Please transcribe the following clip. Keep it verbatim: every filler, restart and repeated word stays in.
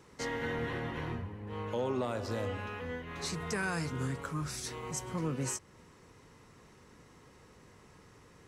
All lives end. She died, Mycroft. It's probably...